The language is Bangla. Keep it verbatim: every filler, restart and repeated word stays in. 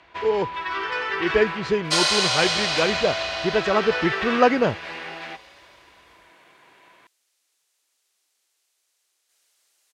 ও, এটাই কি সেই নতুন হাইব্রিড গাড়িটা যেটা চালাতে পেট্রোল লাগে না?